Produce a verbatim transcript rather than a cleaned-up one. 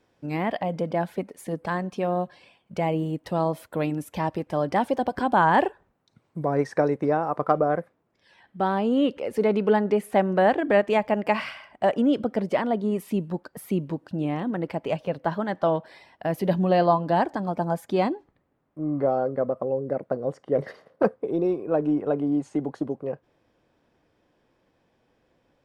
Dengar ada David Sutantio dari twelve Greens Capital. David, apa kabar? Baik sekali, Tia. Apa kabar? Baik, sudah di bulan Desember, berarti akankah uh, ini pekerjaan lagi sibuk-sibuknya mendekati akhir tahun atau uh, sudah mulai longgar tanggal-tanggal sekian? Enggak, enggak bakal longgar tanggal sekian. Ini lagi lagi sibuk-sibuknya.